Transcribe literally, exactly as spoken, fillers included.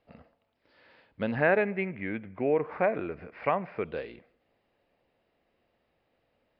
Men Herren din Gud går själv framför dig